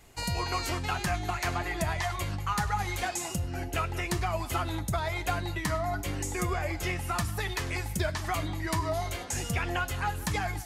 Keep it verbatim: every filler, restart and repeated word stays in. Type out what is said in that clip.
Who no should not never ever delay him. Alright then, nothing goes unpaid on the earth. The wages of sin is death from your earth. Cannot escape.